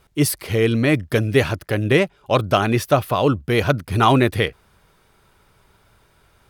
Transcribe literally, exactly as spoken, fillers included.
اس کھیل میں گندے ہتھ کنڈے اور دانستہ فاؤل بے حد گھناؤنے تھے۔